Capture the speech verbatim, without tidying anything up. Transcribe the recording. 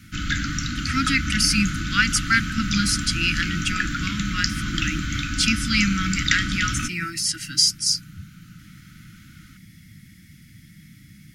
The project received widespread publicity and enjoyed worldwide following, chiefly among Adiatheosophists.